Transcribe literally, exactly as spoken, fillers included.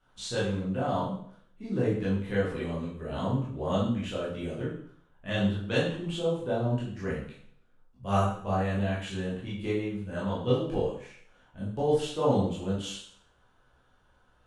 Setting them down, he laid them carefully on the ground, one beside the other, and bent himself down to drink. But by an accident he gave them a little push, and both stones went